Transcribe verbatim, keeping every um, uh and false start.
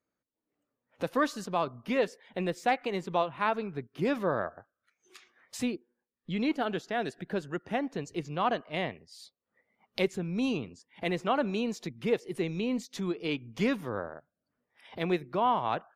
The first is about gifts, and the second is about having the giver. See, you need to understand this because repentance is not an ends. It's a means. And it's not a means to gifts, it's a means to a giver. And with God,